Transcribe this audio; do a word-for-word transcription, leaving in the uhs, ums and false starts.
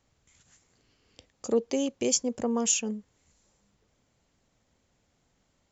крутые песни про машин